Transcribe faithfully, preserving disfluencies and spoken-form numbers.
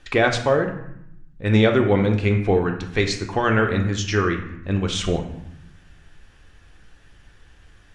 Gaspard and the other woman came forward to face the coroner and his jury and was sworn.